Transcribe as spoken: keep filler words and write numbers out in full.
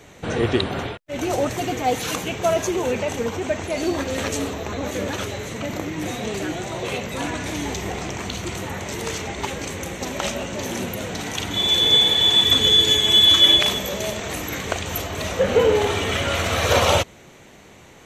এটাই যদি ওর থেকে যা এক্সপেক্টেড করা ছিল ওইটা করেছে, বাট কেন হলো এরকম হচ্ছে না সেটা তুমি বললাম।